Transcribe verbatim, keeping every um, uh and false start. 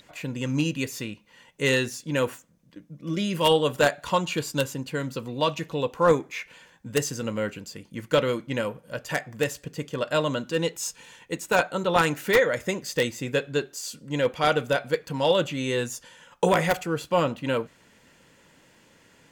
the immediacy is, you know, f- leave all of that consciousness in terms of logical approach. This is an emergency. You've got to, you know, attack this particular element. And it's it's that underlying fear, I think, Stacey, that that's, you know, part of that victimology is, oh, I have to respond, you know.